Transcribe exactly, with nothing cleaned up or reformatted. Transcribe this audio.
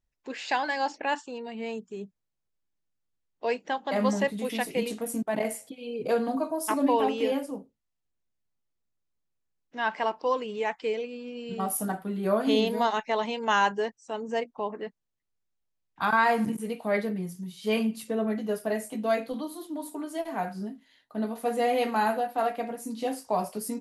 puxar o negócio pra cima, gente. Ou então quando É você muito puxa difícil. E, aquele tipo assim, parece que eu nunca a consigo aumentar o polia, peso. não, aquela polia, aquele Nossa, na polia é rema, horrível. aquela remada, só misericórdia. Ai, misericórdia mesmo. Gente, pelo amor de Deus, parece que dói todos os músculos errados, né? Quando eu vou fazer a remada, fala que é pra sentir as costas. Eu